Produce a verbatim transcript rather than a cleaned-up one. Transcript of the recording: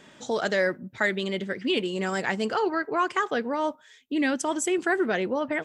whole other part of being in a different community, you know, like I think, oh, we're, we're all Catholic. We're all, you know, it's all the same for everybody. Well, apparently